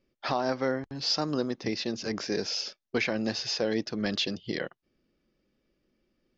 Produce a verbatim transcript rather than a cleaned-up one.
However, some limitations exist which are necessary to mention here.